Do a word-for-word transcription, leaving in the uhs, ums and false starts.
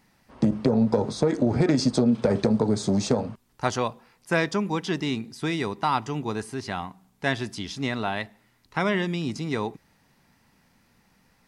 在中国，所以有迄个时阵大中国的思想。他说，在中国制定虽有大中国的思想，但是几十年来，台湾人民已经有